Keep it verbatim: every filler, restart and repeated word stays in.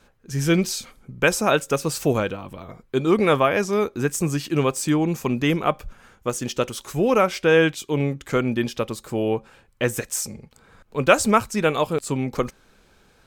Sie sind besser als das, was vorher da war. In irgendeiner Weise setzen sich Innovationen von dem ab, was den Status Quo darstellt und können den Status Quo ersetzen. Und das macht sie dann auch zum Konflikt.